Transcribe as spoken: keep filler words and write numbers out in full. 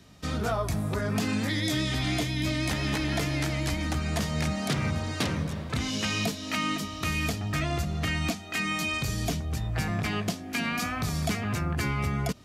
Love with me.